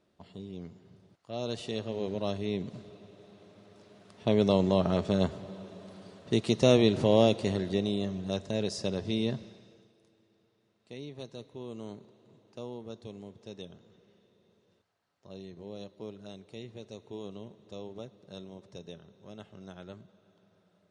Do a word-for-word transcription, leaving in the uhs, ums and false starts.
الرحيم. قال الشيخ أبو إبراهيم حفظه الله وعافاه في كتاب الفواكه الجنية من آثار السلفية: كيف تكون توبة المبتدع؟ طيب، هو يقول الآن كيف تكون توبة المبتدع، ونحن نعلم